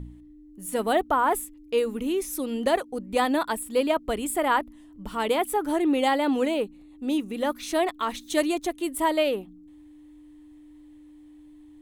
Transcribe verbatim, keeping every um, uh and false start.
जवळपास एवढी सुंदर उद्यानं असलेल्या परिसरात भाड्याचं घर मिळाल्यामुळे मी विलक्षण आश्चर्यचकित झाले.